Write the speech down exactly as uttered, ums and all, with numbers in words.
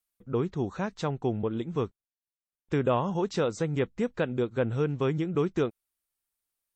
đối thủ khác trong cùng một lĩnh vực. Từ đó hỗ trợ doanh nghiệp tiếp cận được gần hơn với những đối tượng